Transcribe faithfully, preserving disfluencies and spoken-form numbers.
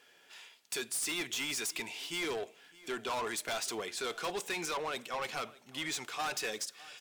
to see if Jesus can heal their daughter who's passed away. So a couple things I want to I want to kind of give you some context.